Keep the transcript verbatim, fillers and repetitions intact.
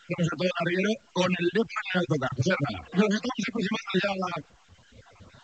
Vamos a todo arriero con el Lepa en autocar. Nos estamos aproximando ya a la